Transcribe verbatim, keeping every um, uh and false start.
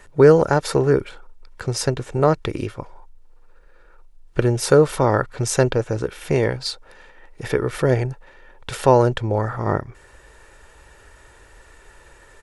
Will absolute consenteth not to evil, but in so far consenteth as it fears, if it refrain, to fall into more harm.